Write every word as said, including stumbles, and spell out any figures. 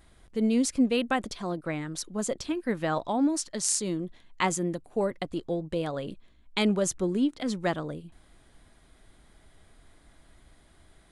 The news conveyed by the telegrams was at Tankerville almost as soon as in the court at the Old Bailey, and was believed as readily.